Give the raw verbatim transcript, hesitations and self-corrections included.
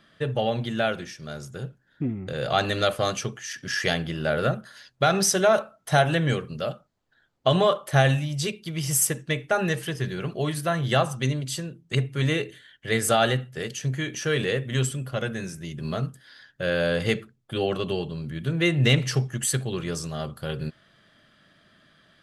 de babamgiller de üşümezdi. Hmm. Ee, annemler falan çok üş- üşüyengillerden. Ben mesela terlemiyorum da. Ama terleyecek gibi hissetmekten nefret ediyorum. O yüzden yaz benim için hep böyle rezaletti. Çünkü şöyle biliyorsun Karadenizliydim ben. Ee, hep orada doğdum büyüdüm ve nem çok yüksek olur yazın abi Karadeniz.